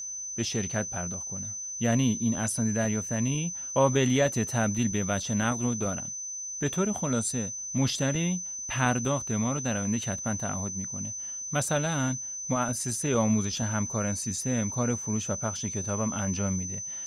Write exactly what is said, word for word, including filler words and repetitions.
به شرکت پرداخت کنه. یعنی این اسناد دریافتنی قابلیت تبدیل به وجه نقد رو دارن. به طور خلاصه مشتری پرداخت ما رو در آینده کتباً تعهد میکنه. مثلا مؤسسه آموزش همکاران سیستم کار فروش و پخش کتابم انجام میده